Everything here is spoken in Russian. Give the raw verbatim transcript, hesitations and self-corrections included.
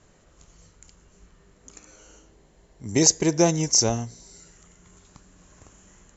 бесприданица